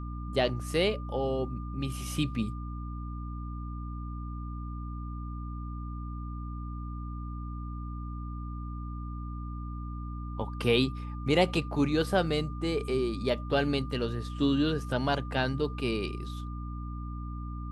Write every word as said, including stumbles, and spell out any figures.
Yangtze o Mississippi? Ok, mira que curiosamente eh, y actualmente los estudios están marcando que